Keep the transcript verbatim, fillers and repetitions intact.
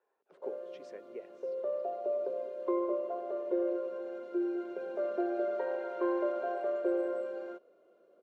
Of course, she said yes.